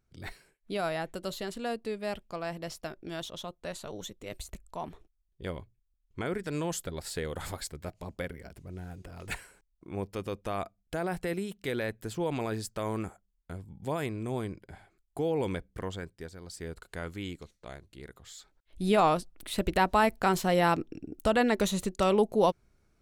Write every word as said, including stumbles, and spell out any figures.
Joo, ja että tosiaan se löytyy verkkolehdestä myös osoitteessa uusitie piste com. Joo. Mä yritän nostella seuraavaksi tätä paperia, että mä näen täältä. Mutta tota, tää lähtee liikkeelle, että suomalaisista on vain noin kolme prosenttia sellaisia, jotka käy viikoittain kirkossa. Joo, se pitää paikkaansa ja todennäköisesti toi luku